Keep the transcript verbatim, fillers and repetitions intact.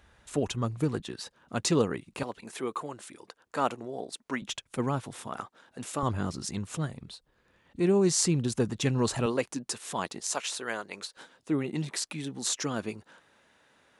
Fought among villagers, artillery galloping through a cornfield, garden walls breached for rifle fire, and farmhouses in flames. It always seemed as though the generals had elected to fight in such surroundings through an inexcusable striving